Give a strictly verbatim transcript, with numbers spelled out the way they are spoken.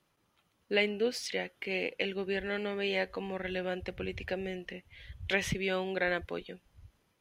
La industria, que el gobierno no veía como relevante políticamente, recibió un gran apoyo.